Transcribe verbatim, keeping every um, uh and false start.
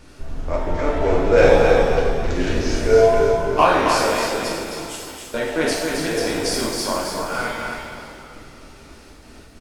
They face committing suicide.